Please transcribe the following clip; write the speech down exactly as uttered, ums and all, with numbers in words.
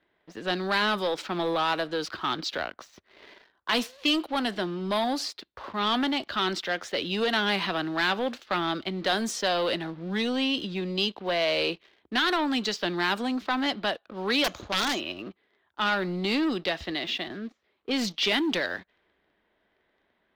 is unravel from a lot of those constructs. I think one of the most prominent constructs that you and I have unraveled from, and done so in a really unique way, not only just unraveling from it, but reapplying our new definitions, is gender.